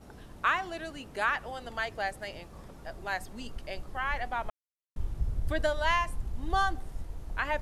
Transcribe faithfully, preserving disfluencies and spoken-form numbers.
I literally got on the mic last night and uh, last week and cried about my for the last month. I have